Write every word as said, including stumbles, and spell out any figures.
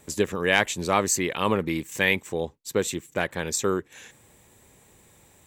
different reactions. Obviously, I'm going to be thankful, especially if that kind of sur-